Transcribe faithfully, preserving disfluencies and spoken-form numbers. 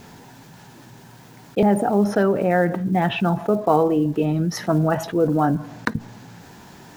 It has also aired National Football League games from Westwood One.